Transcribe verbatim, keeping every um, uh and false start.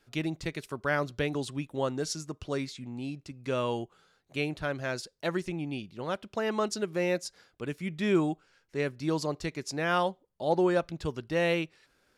getting tickets for Browns-Bengals week one, this is the place you need to go. Game Time has everything you need. You don't have to plan months in advance, but if you do, they have deals on tickets now all the way up until the day.